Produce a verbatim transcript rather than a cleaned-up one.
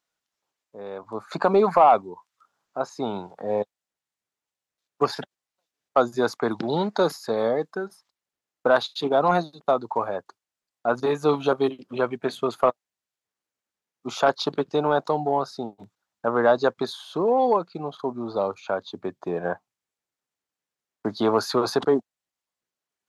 É, fica meio vago. Assim, é, você fazer as perguntas certas para chegar no resultado correto. Às vezes eu já vi, já vi pessoas falando que o chat G P T não é tão bom assim. Na verdade, é a pessoa que não soube usar o chat G P T, né? Porque se você,